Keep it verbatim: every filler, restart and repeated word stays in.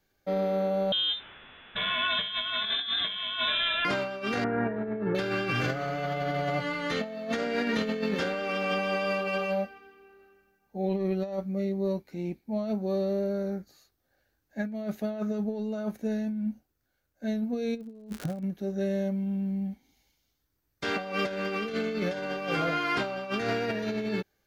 All who love me will keep my words, and my Father will love them, and we will come to them. Alleluia.